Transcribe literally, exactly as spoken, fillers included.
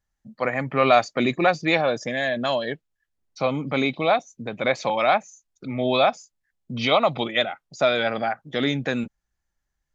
Por ejemplo, las películas viejas de cine de Noir son películas de tres horas, mudas. Yo no pudiera, o sea, de verdad. Yo lo intenté